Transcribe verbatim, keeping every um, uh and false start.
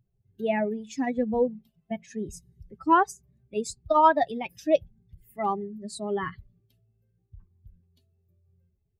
they are rechargeable batteries because they store the electric from the solar.